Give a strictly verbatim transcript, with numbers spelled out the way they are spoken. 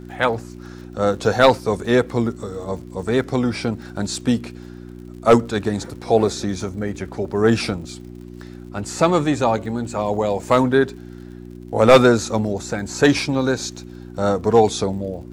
health, uh, to health of air, of, of air pollution and speak out against the policies of major corporations. And some of these arguments are well-founded, while others are more sensationalist, uh, but also more